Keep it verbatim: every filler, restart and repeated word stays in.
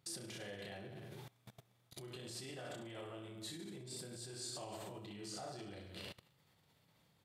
system tray again, we can see that we are running two instances of Odious Azulink.